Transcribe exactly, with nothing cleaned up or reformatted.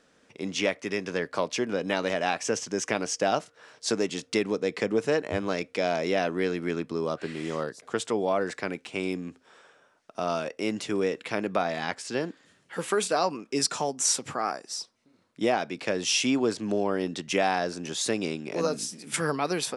injected into their culture that now they had access to this kind of stuff, so they just did what they could with it, and like uh yeah really really blew up in New York. Crystal Waters kind of came uh into it kind of by accident. Her first album is called Surprise. Yeah, because she was more into jazz and just singing. Well, and that's for her mother's